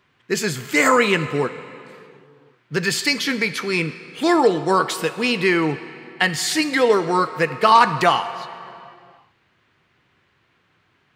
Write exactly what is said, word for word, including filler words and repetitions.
This is very important. The distinction between plural works that we do and singular work that God does.